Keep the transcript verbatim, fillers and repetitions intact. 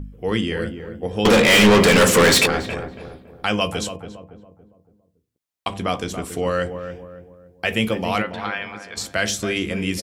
or year will hold an annual dinner for his casket. I love this. Talked about this before. I think a lot of times, especially in these